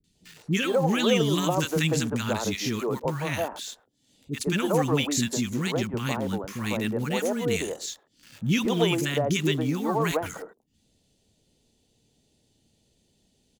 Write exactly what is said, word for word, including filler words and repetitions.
You don't, you don't really, really love, love the things of God, God as you should, or perhaps it's been over a week since you've read your Bible and prayed, and whatever it is, you believe that given your record,